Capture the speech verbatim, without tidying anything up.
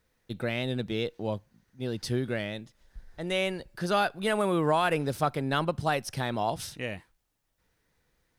a grand and a bit, or nearly two grand. And then, because I, you know, when we were riding, the fucking number plates came off. Yeah.